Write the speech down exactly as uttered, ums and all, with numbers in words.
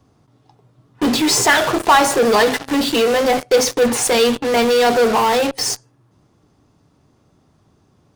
Would you sacrifice the life of a human if this would save many other lives?